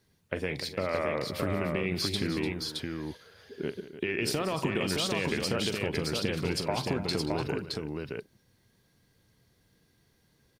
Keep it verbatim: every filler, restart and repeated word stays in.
I think, uh, I think for human beings, for human to, beings to it, it's not it's, awkward to understand. It's not difficult to understand, but it's awkward to live it. To live it.